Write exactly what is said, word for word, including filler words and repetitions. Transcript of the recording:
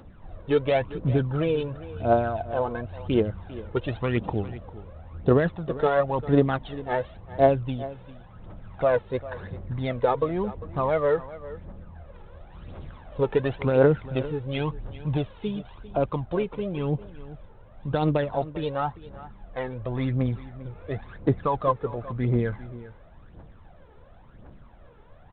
you get the green uh, elements here, which is really cool. The rest of the car will pretty much as as the classic B M W. However, look at this leather. This is new. The seats are completely new, done by Alpina, and believe me, it's, it's so comfortable to be here.